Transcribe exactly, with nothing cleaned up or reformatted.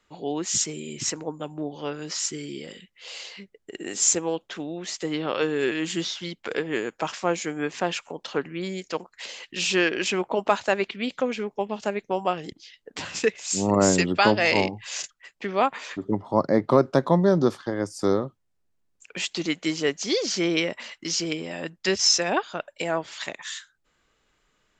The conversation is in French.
Rose, c'est c'est mon amour, euh, c'est euh, c'est mon tout. C'est-à-dire, euh, je suis euh, parfois je me fâche contre lui, donc je, je me comporte avec lui comme je me comporte avec mon mari. C'est c'est- Ouais, c'est je pareil, comprends. tu vois. Je comprends. Et quand, t'as combien de frères et sœurs? Je te l'ai déjà dit, j'ai j'ai euh, deux sœurs et un frère.